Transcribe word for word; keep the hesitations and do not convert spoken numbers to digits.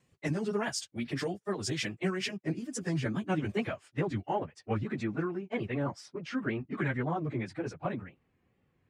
And they'll do the rest. Weed control, fertilization, aeration, and even some things you might not even think of. They'll do all of it, while you can do literally anything else. With TruGreen, you could have your lawn looking as good as a putting green.